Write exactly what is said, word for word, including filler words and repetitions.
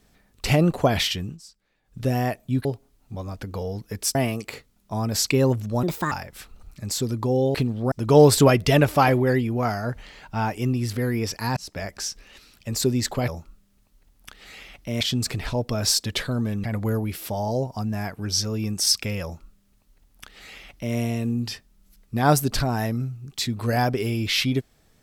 ten questions that you can, well, not the goal, it's rank on a scale of one to five. And so the goal can the goal is to identify where you are uh, in these various aspects. And so these questions can help us determine kind of where we fall on that resilience scale. And now's the time to grab a sheet of